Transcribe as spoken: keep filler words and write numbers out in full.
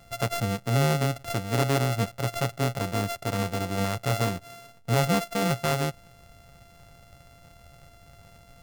Opatření umělo být při výrobě různých prostředků pro boj s koronavirovou nákazou.